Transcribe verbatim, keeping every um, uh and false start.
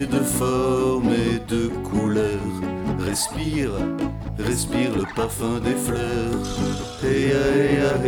De formes et de couleurs, respire, respire le parfum des fleurs. Hey, hey, hey.